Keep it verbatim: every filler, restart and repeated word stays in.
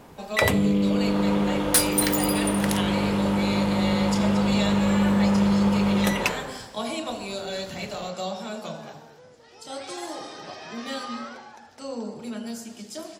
저도 오면 또 우리 만날 수 있겠죠?